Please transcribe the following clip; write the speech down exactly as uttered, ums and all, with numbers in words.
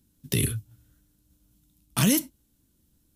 っていう。あれ